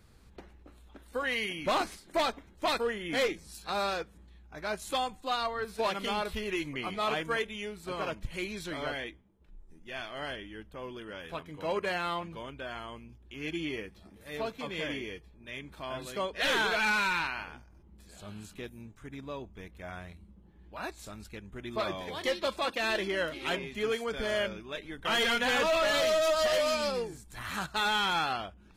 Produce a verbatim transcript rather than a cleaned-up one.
Freeze! Fuck! Fuck! Fuck! Freeze! Hey, uh, I got sunflowers, and I'm not kidding me. I'm not afraid I'm, to use them. I've got a taser. All right. Yeah, all right. You're totally right. Fucking going, go down. I'm going down. Idiot. Hey, fucking okay. idiot. Name calling. Go, hey, ah! Sun's getting pretty low, big guy. What? Sun's getting pretty low. Fuck, get the fuck out of here. I'm hey, dealing just, with uh, him. Let your guard down. I am tased.